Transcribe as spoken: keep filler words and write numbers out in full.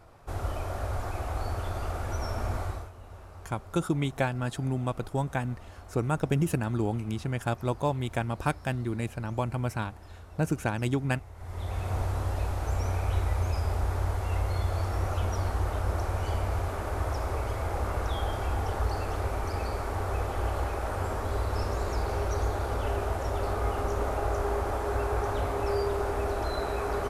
ครับก็คือมีการมาชุมนุมมาประท้วงกันส่วนมากก็เป็นที่สนามหลวงอย่างนี้ใช่ไหมครับแล้วก็มีการมาพักกันอยู่ในสนามบอลธรรมศาสตร์นักศึกษาในยุคนั้น